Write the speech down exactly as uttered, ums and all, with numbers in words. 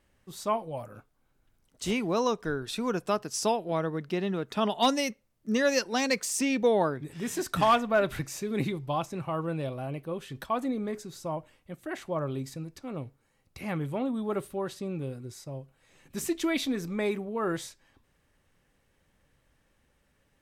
Salt water. Gee willikers, who would have thought that salt water would get into a tunnel on the near the Atlantic seaboard? This is caused by the proximity of Boston Harbor and the Atlantic Ocean, causing a mix of salt and freshwater leaks in the tunnel. Damn, if only we would have foreseen the, the salt. The situation is made worse